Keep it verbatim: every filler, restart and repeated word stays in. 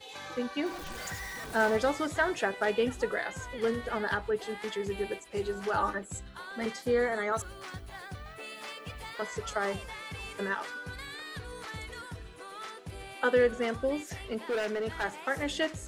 Thank you. Uh, there's also a soundtrack by Gangsta Grass, linked on the Appalachian Features Exhibits page as well. And it's linked here, and I also want to try them out. Other examples include our mini class partnerships,